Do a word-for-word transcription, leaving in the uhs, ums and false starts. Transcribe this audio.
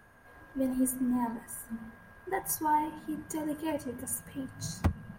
When he's nervous. That's why he delegated the speech.